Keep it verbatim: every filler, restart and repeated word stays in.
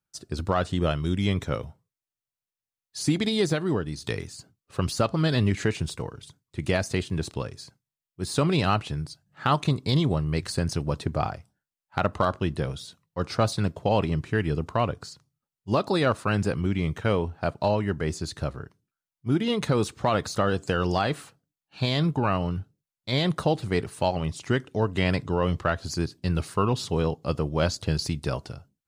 is brought to you by Moody and Co. C B D is everywhere these days, from supplement and nutrition stores to gas station displays. With so many options, how can anyone make sense of what to buy, how to properly dose, or trust in the quality and purity of their products? Luckily, our friends at Moody and Co. have all your bases covered. Moody and Co.'s products start at their life, hand-grown, and cultivated following strict organic growing practices in the fertile soil of the West Tennessee Delta.